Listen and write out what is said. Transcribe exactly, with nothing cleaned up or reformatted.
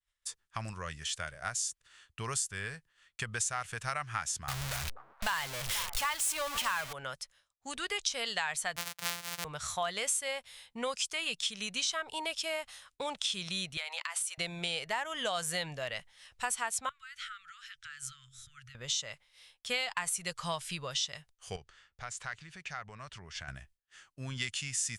همون رایج‌تره است. درسته که به صرفه ترم هست معمولا. بله، کلسیم کربنات حدود چهل درصد خالصه. نکته کلیدیش هم اینه که اون کلید یعنی اسید معده رو لازم داره، پس حتما باید همراه غذا خورده بشه که اسید کافی باشه. خب پس تکلیف کربنات روشنه. اون یکی سی